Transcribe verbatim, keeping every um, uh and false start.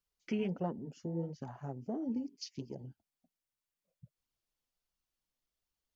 Stienklompen soenen se har wol lyts fiele.